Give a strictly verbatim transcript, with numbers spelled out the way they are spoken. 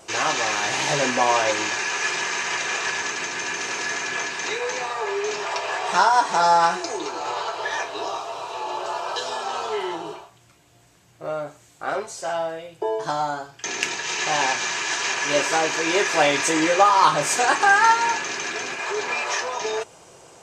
Now I had a mind. Ha ha. Uh, I'm sorry. Ha. Uh, uh, yeah, sorry for your play till you lost.